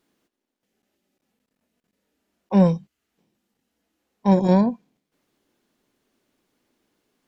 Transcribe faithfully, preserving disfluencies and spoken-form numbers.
어, 어, 어.